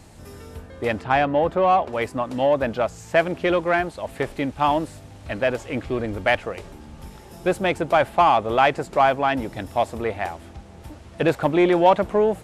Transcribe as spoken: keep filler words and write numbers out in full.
The entire motor weighs not more than just seven kilograms or fifteen pounds, and that is including the battery. This makes it by far the lightest driveline you can possibly have. It is completely waterproof